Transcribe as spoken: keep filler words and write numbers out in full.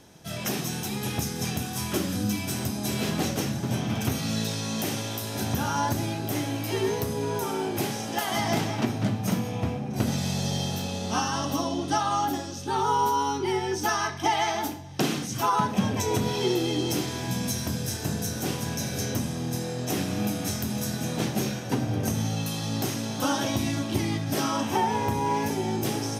But you keep your head in the